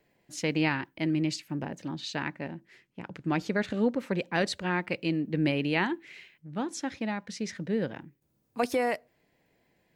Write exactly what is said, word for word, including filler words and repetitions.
het C D A en minister van Buitenlandse Zaken ja, op het matje werd geroepen voor die uitspraken in de media. Wat zag je daar precies gebeuren? Wat je